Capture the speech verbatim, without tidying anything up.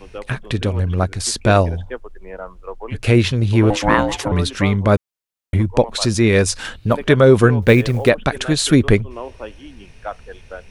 acted on him like a spell. Occasionally he was roused from his dream by the who boxed his ears, knocked him over and bade him get back to his sweeping.